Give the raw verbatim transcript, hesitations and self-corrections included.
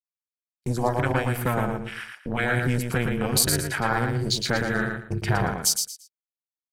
He's walking away from where he's putting most of his time, his treasure, and talents.